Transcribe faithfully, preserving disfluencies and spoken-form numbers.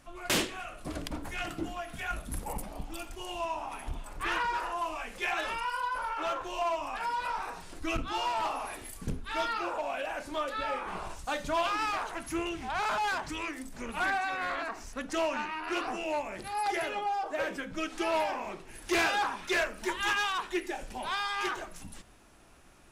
I'm gonna get him! Get him, boy! Get him! Good boy! Good boy! Get him! Good boy! Good boy! Good boy! That's my baby! I told you! I told you! I told you! I told you! Good boy! Get him! That's a good dog! Get him! Get him! Get, get, get that paw! Get that!